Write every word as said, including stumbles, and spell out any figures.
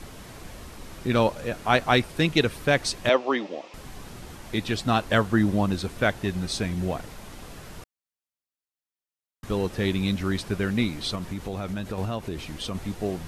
You know, I, I think it affects everyone. It's just not everyone is affected in the same way. Debilitating injuries to their knees. Some people have mental health issues. Some people